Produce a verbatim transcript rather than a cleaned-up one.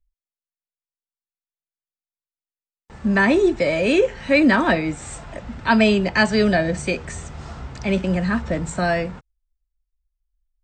Maybe, who knows? I mean, as we all know, six, anything can happen, so